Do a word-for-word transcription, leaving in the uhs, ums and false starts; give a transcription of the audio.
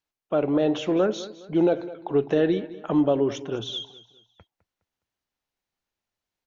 Per mènsules i un acroteri amb balustres.